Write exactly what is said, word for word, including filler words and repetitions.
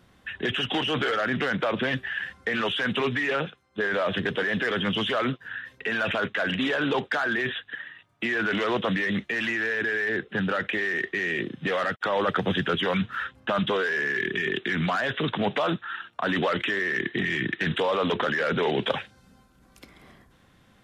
Estos cursos deberán implementarse en los centros días de la Secretaría de Integración Social, en las alcaldías locales, y desde luego también el I D R D tendrá que eh, llevar a cabo la capacitación tanto de eh, maestros como tal, al igual que eh, en todas las localidades de Bogotá.